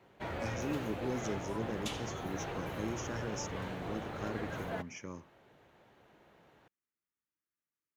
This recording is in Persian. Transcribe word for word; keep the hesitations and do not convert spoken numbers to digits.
لحظه وقوع زلزله در یکی از فروشگاه‌های شهر اسلام‌آباد غرب کرمانشاه